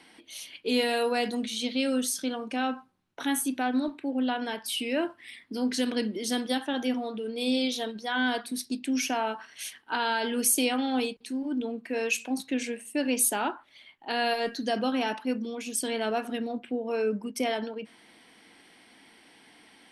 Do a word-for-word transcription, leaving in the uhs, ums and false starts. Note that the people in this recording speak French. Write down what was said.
Et euh, ouais, donc j'irai au Sri Lanka principalement pour la nature. Donc j'aimerais, j'aime bien faire des randonnées, j'aime bien tout ce qui touche à, à l'océan et tout. Donc euh, je pense que je ferai ça. Euh, tout d'abord et après, bon, je serai là-bas vraiment pour euh, goûter à la nourriture.